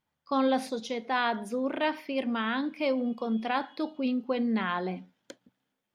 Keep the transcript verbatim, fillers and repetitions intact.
Con la società azzurra firma anche un contratto quinquennale.